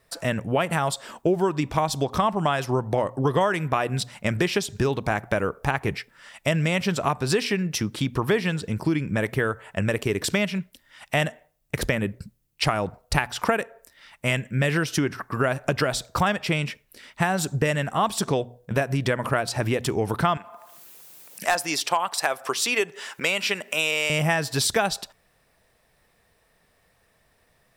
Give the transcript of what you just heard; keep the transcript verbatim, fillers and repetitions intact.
and White House over the possible compromise re- regarding Biden's ambitious Build Back Better package, and Manchin's opposition to key provisions, including Medicare and Medicaid expansion, and expanded child tax credit, and measures to ad- address climate change, has been an obstacle that the Democrats have yet to overcome. As these talks have proceeded, Manchin has discussed